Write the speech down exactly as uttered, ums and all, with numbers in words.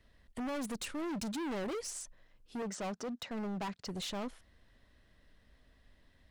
And there's the tree, did you notice? He exulted, turning back to the shelf.